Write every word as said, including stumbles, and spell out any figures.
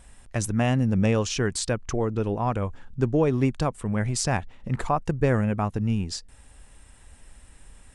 As the man in the mail shirt stepped toward little Otto, the boy leaped up from where he sat and caught the Baron about the knees.